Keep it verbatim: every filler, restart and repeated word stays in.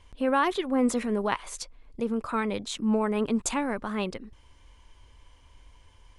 He arrived at Windsor from the west, leaving carnage, mourning and terror behind him.